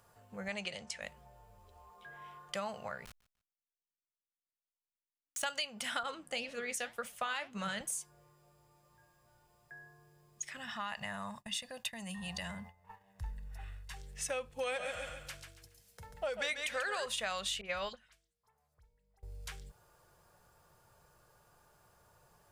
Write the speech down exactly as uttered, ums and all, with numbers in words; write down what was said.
We're going to get into it. Don't worry. Something dumb. Thank you for the reset for five months. It's kind of hot now. I should go turn the heat down. Support. A big, big turtle, turtle shell shield.